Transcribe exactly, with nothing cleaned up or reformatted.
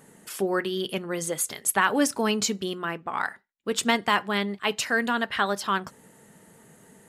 forty in resistance. That was going to be my bar, which meant that when I turned on a Peloton